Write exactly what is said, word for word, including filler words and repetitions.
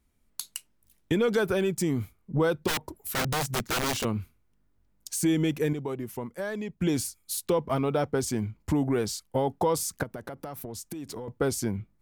e no get anything wey talk for dis declaration say make anybody from any place stop another person progress or cause katakata for state or person.